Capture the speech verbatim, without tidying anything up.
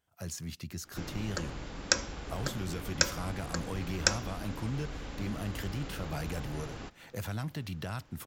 als wichtiges Kriterium. Auslöser für die Frage am EuGH war ein Kunde, dem ein Kredit verweigert wurde. Er verlangte die Daten